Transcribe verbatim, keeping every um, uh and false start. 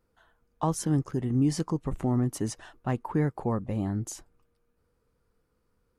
Also included musical performances by queercore bands.